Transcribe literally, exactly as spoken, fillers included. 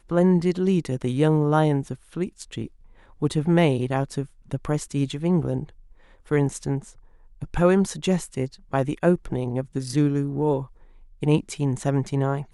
splendid leader the young lions of Fleet Street would have made out of the prestige of England. For instance, a poem suggested by the opening of the Zulu War in eighteen seventy-nine.